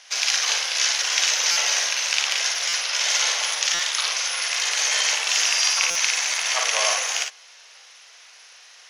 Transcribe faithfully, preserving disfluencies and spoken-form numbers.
差不多了。